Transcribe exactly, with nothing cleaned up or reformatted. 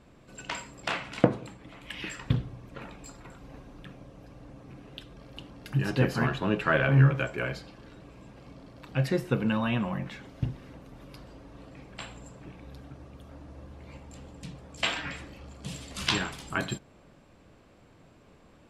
Yeah, it tastes orange. Let me try it out mm. here with that, guys. I taste the vanilla and orange. Yeah, I do.